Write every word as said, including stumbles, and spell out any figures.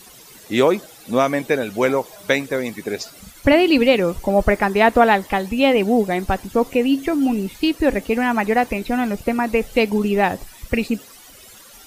Y hoy, nuevamente en el vuelo veinte veintitrés. Freddy Libreros, como precandidato a la alcaldía de Buga, enfatizó que dicho municipio requiere una mayor atención en los temas de seguridad, principalmente